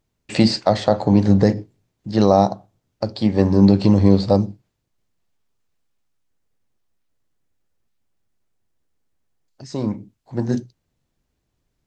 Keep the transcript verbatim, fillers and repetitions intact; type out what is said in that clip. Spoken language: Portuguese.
Difícil achar comida de, de lá aqui, vendendo aqui no Rio, sabe? Assim, comida.